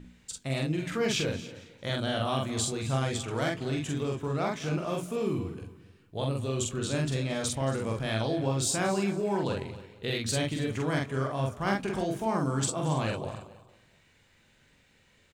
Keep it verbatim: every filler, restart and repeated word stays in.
and nutrition, and that obviously ties directly to the production of food. One of those presenting as part of a panel was Sally Worley, Executive Director of Practical Farmers of Iowa.